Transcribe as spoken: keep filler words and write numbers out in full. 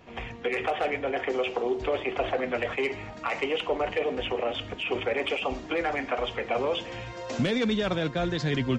pero está sabiendo elegir los productos y está sabiendo elegir aquellos comercios donde sus, sus derechos son plenamente respetados. Medio millar de alcaldes, agricultores